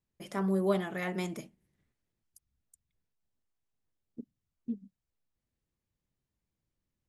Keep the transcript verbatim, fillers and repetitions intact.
Está muy bueno realmente.